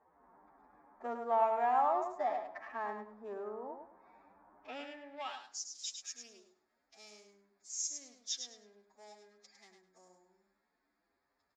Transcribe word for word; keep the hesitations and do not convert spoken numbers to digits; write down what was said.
The laurels that come through in Watt Street and Ci Zheng Gong Temple.